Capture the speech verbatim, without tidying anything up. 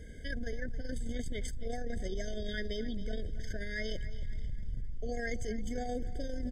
but you're supposed to just explore with a yellow line. Maybe don't try it, or it's a joke.